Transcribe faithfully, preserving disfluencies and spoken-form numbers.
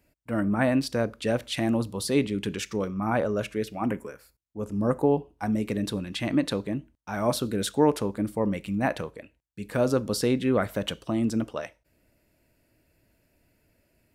During my end step, Jeff channels Boseiju to destroy my illustrious Wanderglyph. With Merkle, I make it into an enchantment token. I also get a squirrel token for making that token. Because of Boseiju, I fetch a Plains into play.